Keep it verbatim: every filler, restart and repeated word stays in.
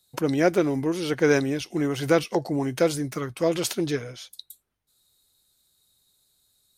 Premiat a nombroses acadèmies, universitats o comunitats d'intel·lectuals estrangeres.